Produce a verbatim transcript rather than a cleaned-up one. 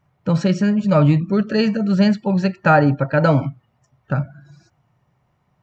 Então, seiscentos e vinte e nove dividido por três dá duzentos e poucos hectares para cada um, tá?